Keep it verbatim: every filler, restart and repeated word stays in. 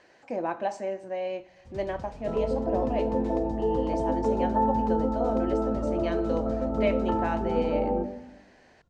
que va a clases de, de natación y eso, pero hombre, le están enseñando un poquito de todo, no le están enseñando técnica de...